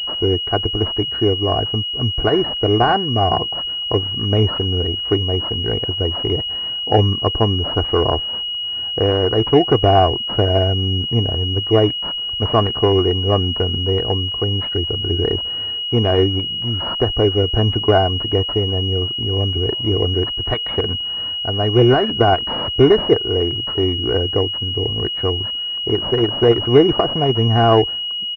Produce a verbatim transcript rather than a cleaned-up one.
the cabalistic tree of life and, and place the landmarks of Masonry, Freemasonry as they see it, on upon the Sephiroth. Uh, they talk about, um, you know, in the great Masonic Hall in London, the, on Queen Street, I believe it is, you know, you, you step over a pentagram to get in, and you're you're under it, you're under its protection, and they relate that explicitly to uh, Golden Dawn rituals. It's it's it's really fascinating how